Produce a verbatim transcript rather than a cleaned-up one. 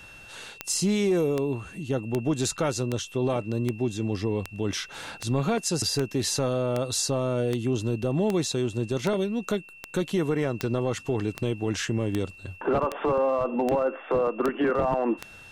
Ці як бы будзе сказана, што ладна, не будзем ужо больш змагацца з этой са, саюзнай дамовай, саюзнай дзяржавай, ну как какие варианты, на ваш погляд, наибольш імаверныя? Зараз адбываецца другі раунд